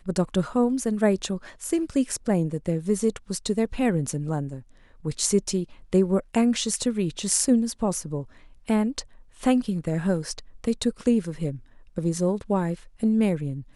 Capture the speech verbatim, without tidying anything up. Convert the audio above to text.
but Doctor Holmes and Rachel simply explained that their visit was to their parents in London, which city they were anxious to reach as soon as possible, and, thanking their host, they took leave of him, of his old wife and Marian,